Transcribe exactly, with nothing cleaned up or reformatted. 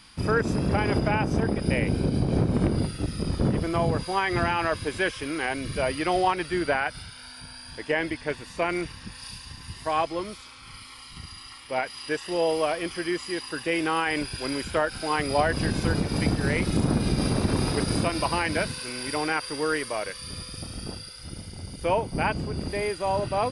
First kind of fast circuit day, even though we're flying around our position, and uh, you don't want to do that, again, because of sun problems. But this will uh, introduce you for day nine when we start flying larger circuit figure eights with the sun behind us, and we don't have to worry about it. So that's what today is all about.